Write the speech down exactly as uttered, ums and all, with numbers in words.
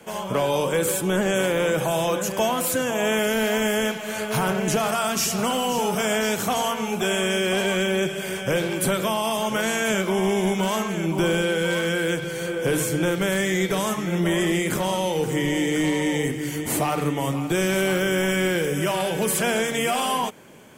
را اسم حاج قاسم، حنجرش نوح خوانده، انتقام او مانده. حزن میدان میخواهیم فرمانده، یا حسین یا